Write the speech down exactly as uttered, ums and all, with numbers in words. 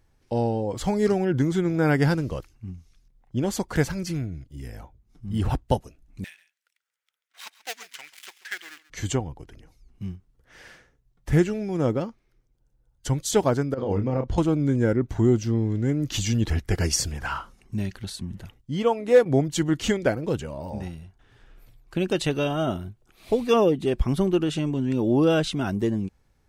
어, 성희롱을 능수능란하게 하는 것. 음. 이너서클의 상징이에요. 음. 이 화법은. 네. 화법은 정치적 태도를 규정하거든요. 음. 대중문화가 정치적 아젠다가 얼마나 퍼졌느냐를 보여주는 기준이 될 때가 있습니다. 네, 그렇습니다. 이런 게 몸집을 키운다는 거죠. 네. 그러니까 제가 혹여 이제 방송 들으시는 분 중에 오해하시면 안 되는